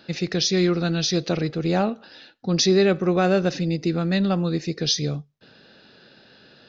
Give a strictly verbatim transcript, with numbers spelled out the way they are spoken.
Planificació i Ordenació Territorial considera aprovada definitivament la modificació.